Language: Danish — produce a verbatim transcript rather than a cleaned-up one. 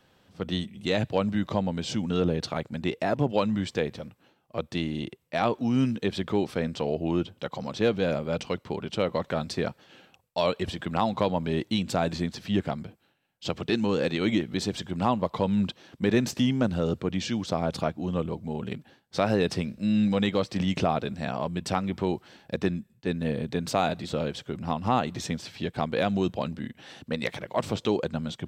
Fordi ja, Brøndby kommer med syv nederlag i træk, men det er på Brøndby Stadion, og det er uden F C K-fans overhovedet. Der kommer til at være, være tryk på, det tør jeg godt garantere. Og F C København kommer med en sejr de seneste fire kampe. Så på den måde er det jo ikke, hvis F C København var kommet med den stime, man havde på de syv sejretræk uden at lukke mål ind, så havde jeg tænkt, mm, må ikke også de lige klare den her? Og med tanke på, at den, den, den sejr, de så F C København har i de seneste fire kampe, er mod Brøndby. Men jeg kan da godt forstå, at når man skal